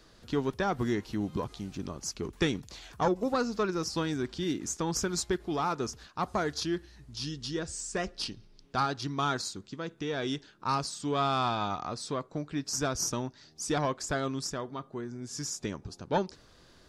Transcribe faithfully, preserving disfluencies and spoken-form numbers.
que eu vou até abrir aqui o bloquinho de notas que eu tenho. Algumas atualizações aqui estão sendo especuladas a partir de dia sete, tá, de março, que vai ter aí a sua, a sua concretização se a Rockstar anunciar alguma coisa nesses tempos, tá bom?